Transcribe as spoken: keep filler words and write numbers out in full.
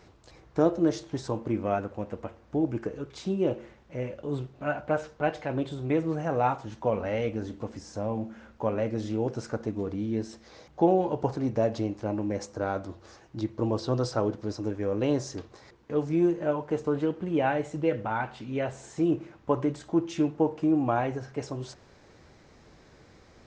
Tanto na instituição privada quanto na pública, eu tinha é, os, pra, praticamente os mesmos relatos de colegas de profissão, colegas de outras categorias. Com a oportunidade de entrar no mestrado de promoção da saúde e prevenção da violência, eu vi a questão de ampliar esse debate e assim poder discutir um pouquinho mais essa questão do